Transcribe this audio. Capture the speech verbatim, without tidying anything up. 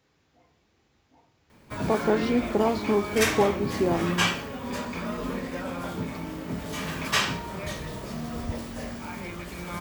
Покажи красную попу обезьяны.